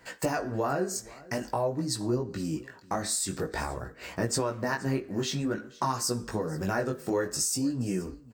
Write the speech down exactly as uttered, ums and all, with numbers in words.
That was and always will be our superpower. And so on that night, wishing you an awesome Purim, and I look forward to seeing you